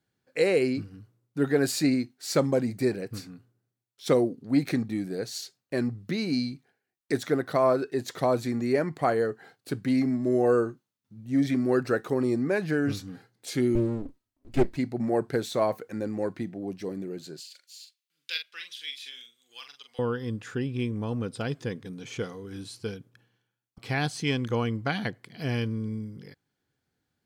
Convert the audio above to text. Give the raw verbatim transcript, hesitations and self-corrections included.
A, mm-hmm. they're going to see somebody did it, mm-hmm. so we can do this. And B, it's going to cause, it's causing the empire to be more, using more draconian measures mm-hmm. to get people more pissed off, and then more people will join the resistance. That brings me to one of the more intriguing moments, I think, in the show is that Cassian going back and